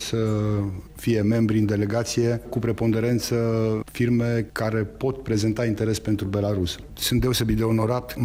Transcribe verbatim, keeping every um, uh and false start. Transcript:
să fie membri în delegație, cu preponderență firme care pot prezenta interes pentru Belarus. Sunt deosebit de onorat.